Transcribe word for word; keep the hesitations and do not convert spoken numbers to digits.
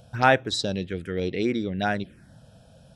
high percentage of the rate, eighty or ninety